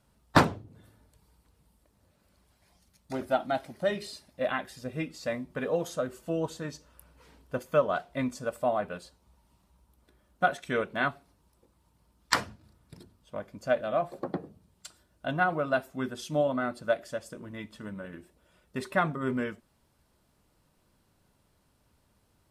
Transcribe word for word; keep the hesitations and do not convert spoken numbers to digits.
with that metal piece. It acts as a heat sink, but it also forces the filler into the fibres. That's cured now, so I can take that off. And now we're left with a small amount of excess that we need to remove. This can be removed